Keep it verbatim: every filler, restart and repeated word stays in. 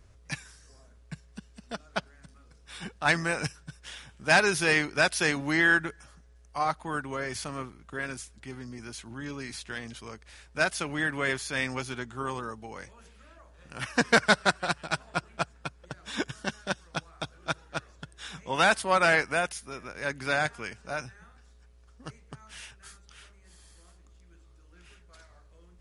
I meant that is a that's a weird, awkward way. Some of Grant is giving me this really strange look. That's a weird way of saying, was it a girl or a boy? Well, that's what I. That's the, the, exactly that.